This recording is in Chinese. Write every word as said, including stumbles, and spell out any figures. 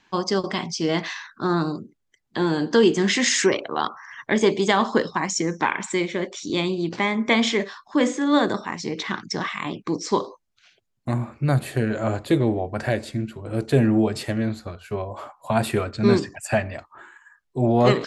后就感觉嗯嗯都已经是水了。而且比较毁滑雪板儿，所以说体验一般。但是惠斯勒的滑雪场就还不错。啊，那确实啊，这个我不太清楚。呃，正如我前面所说，滑雪我真的是个嗯菜鸟。我